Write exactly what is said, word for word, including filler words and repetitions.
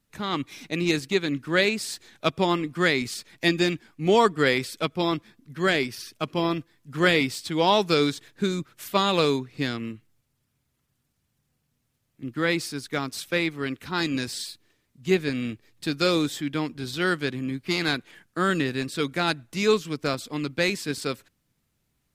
come, and he has given grace upon grace, and then more grace upon grace upon grace to all those who follow him. And grace is God's favor and kindness given to those who don't deserve it and who cannot earn it. And so God deals with us on the basis of